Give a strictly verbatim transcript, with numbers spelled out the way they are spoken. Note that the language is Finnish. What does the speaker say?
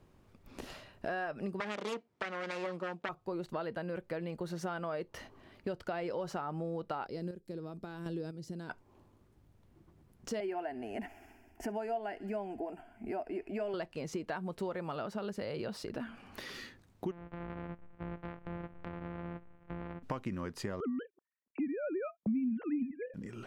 Öö, niin kuin vähän reppanoinen, jonka on pakko just valita nyrkkeily, niin kuin sä sanoit, jotka ei osaa muuta ja nyrkkeily vaan päähän lyömisenä. Se ei ole niin. Se voi olla jonkun, jo, jollekin sitä, mutta suurimmalle osalle se ei ole sitä. Kun pakinoit siellä kirjailija Minna Lindgrenille.